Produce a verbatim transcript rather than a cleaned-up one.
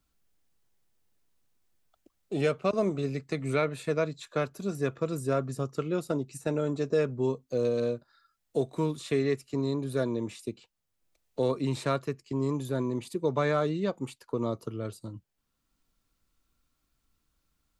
Yapalım birlikte güzel bir şeyler çıkartırız yaparız ya. Biz hatırlıyorsan iki sene önce de bu e, okul şeyi etkinliğini düzenlemiştik. O inşaat etkinliğini düzenlemiştik. O bayağı iyi yapmıştık onu hatırlarsan.